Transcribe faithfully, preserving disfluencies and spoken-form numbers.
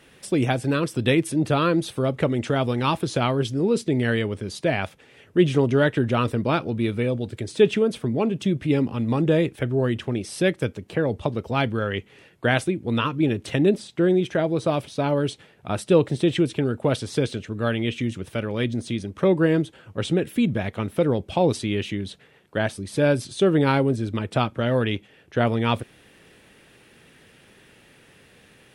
has announced the dates and times for upcoming traveling office hours in the listening area with his staff. Regional Director Jonathan Blatt will be available to constituents from one to two p.m. on Monday, February twenty-sixth at the Carroll Public Library. Grassley will not be in attendance during these travelers office hours. Uh, still, constituents can request assistance regarding issues with federal agencies and programs or submit feedback on federal policy issues. Grassley says, serving Iowans is my top priority. Traveling office